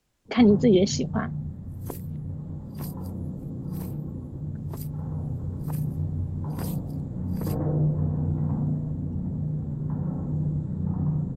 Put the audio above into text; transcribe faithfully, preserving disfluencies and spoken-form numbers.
看你自己的喜欢。